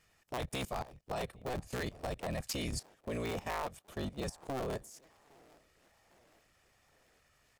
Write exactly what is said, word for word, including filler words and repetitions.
like DeFi, like Web three, like N F Ts, when we have previous cool, it's